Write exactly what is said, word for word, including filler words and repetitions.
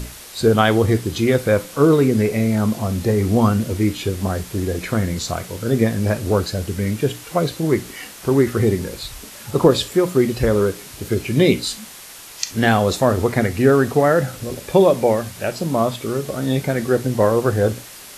So then I will hit the G F F early in the A M on day one of each of my three-day training cycles. And again, that works out to being just twice per week, per week for hitting this. Of course, feel free to tailor it to fit your needs. Now, as far as what kind of gear required, well, a pull-up bar, that's a must, or any kind of gripping bar overhead.